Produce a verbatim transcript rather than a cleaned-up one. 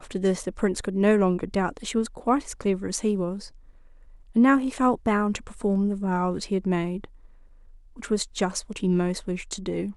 After this, the prince could no longer doubt that she was quite as clever as he was, and now he felt bound to perform the vow that he had made, which was just what he most wished to do.